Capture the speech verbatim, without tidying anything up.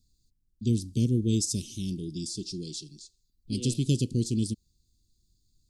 there's better ways to handle these situations. Like, yeah. just because a person isn't